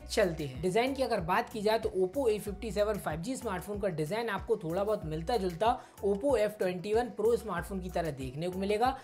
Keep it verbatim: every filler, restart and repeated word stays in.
चलती है। डिजाइन की अगर बात की जाए तो Oppo ए fifty seven five G smartphone का डिजाइन आपको थोड़ा बहुत मिलता जुलता Oppo F twenty one Pro smartphone की तरह देखने को मिलेगा,